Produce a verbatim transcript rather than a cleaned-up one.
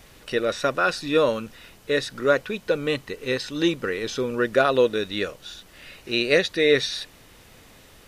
que la salvación es gratuitamente, es libre, es un regalo de Dios. Y este es